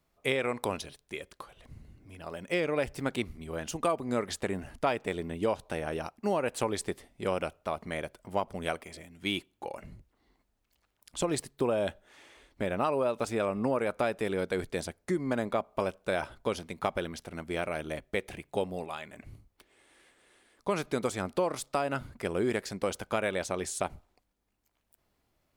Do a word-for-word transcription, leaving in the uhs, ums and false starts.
Eeron konserttietkoille. Minä olen Eero Lehtimäki, Joensuun kaupunginorkesterin taiteellinen johtaja ja nuoret solistit johdattavat meidät vapun jälkeiseen viikkoon. Solistit tulee meidän alueelta, siellä on nuoria taiteilijoita yhteensä kymmenen kappaletta ja konsertin kapellimestarina vierailee Petri Komulainen. Konsertti on tosiaan torstaina kello yhdeksäntoista Karelia-salissa.